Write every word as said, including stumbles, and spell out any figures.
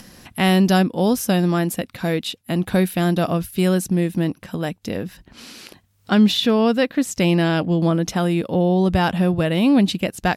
And I'm also the mindset coach and co-founder of Fearless Movement Collective. I'm sure that Christina will want to tell you all about her wedding when she gets back